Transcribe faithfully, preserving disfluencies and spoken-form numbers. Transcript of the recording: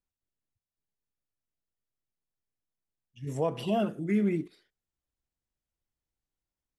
Je vois bien, oui, oui.